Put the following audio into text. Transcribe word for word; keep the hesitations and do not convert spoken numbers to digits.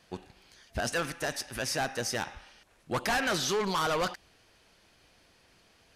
فأسلم في الساعة التاسعة. وكان الظلم على وجه